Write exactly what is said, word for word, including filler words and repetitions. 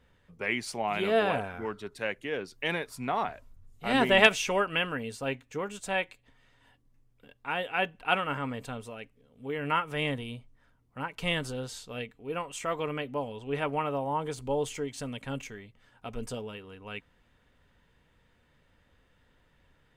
baseline yeah. of what Georgia Tech is, and it's not. Yeah, I mean, they have short memories. Like Georgia Tech, I, I I don't know how many times. Like we are not Vandy, we're not Kansas. Like we don't struggle to make bowls. We have one of the longest bowl streaks in the country up until lately. Like